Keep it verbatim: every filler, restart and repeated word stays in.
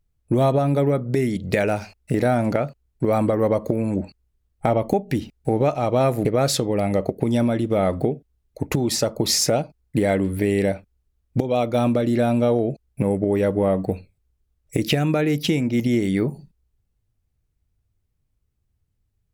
lwabanga lwa bbeeyi ddala era nga lwambalwa bakungu. Abakopi oba abaavu tebaasobolanga kukunya maliba ago kutuusa ku ssa lya luveera, bo baagambalirangawo n'obwoya bwago. Ekyambalo eky'engeri eyo